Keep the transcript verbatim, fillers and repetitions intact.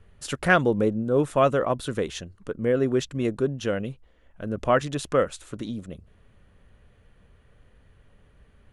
Mister Campbell made no farther observation, but merely wished me a good journey, and the party dispersed for the evening.